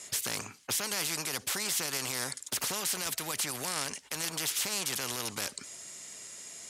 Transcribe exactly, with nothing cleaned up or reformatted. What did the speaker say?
thing. Sometimes you can get a preset in here that's close enough to what you want and then just change it a little bit.